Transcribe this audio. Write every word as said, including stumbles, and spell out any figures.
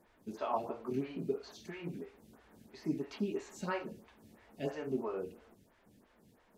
the ta'at of gharib, strangely. You see, the T is silent, as in the word